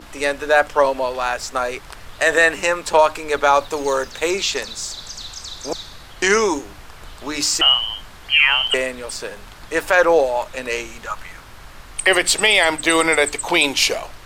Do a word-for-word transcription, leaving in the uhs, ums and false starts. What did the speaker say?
at the end of that promo last night, and then him talking about the word patience. What do we see Danielson, if at all, in A E W? If it's me, I'm doing it at the Queen show.